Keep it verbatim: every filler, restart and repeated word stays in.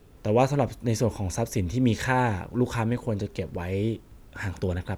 แต่ว่าสำหรับในส่วนของทรัพย์สินที่มีค่าลูกค้าไม่ควรจะเก็บไว้ห่างตัวนะครับ